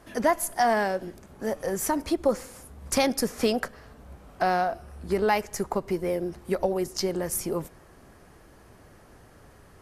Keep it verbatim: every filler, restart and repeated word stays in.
That's, uh, some people tend to think uh, you like to copy them, you're always jealous of